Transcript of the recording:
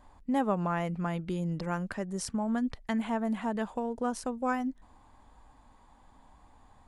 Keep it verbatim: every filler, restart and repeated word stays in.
Never mind my being drunk at this moment and having had a whole glass of wine.